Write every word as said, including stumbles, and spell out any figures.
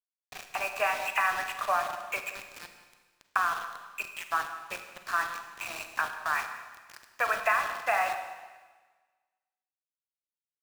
And again, the average cost is um, each month based upon paying upfront. So with that said,